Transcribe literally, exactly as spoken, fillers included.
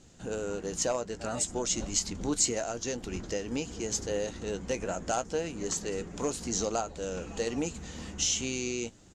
rețeaua de transport și distribuție a agentului termic este degradată, este prost izolată termic și